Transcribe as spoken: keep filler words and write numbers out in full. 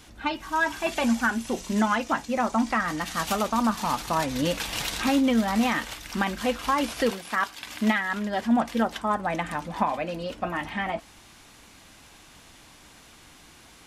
ให้ทอดให้เป็นความสุกน้อยกว่าที่เราต้องการนะคะเพราะเราต้องมาห่อฟอยล์อย่างนี้ให้เนื้อเนี่ยมันค่อยๆซึมซับน้ำเนื้อทั้งหมดที่เราทอดไว้นะคะห่อไว้ในนี้ประมาณห้านาที